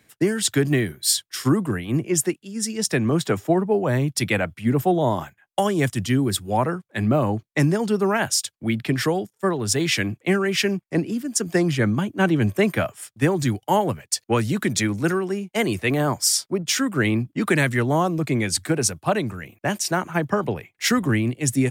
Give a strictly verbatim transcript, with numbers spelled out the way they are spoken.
There's good news. TruGreen is the easiest and most affordable way to get a beautiful lawn. All you have to do is water and mow, and they'll do the rest. Weed control, fertilization, aeration, and even some things you might not even think of. They'll do all of it, while you can do literally anything else. With TruGreen, you can have your lawn looking as good as a putting green. That's not hyperbole. TruGreen is the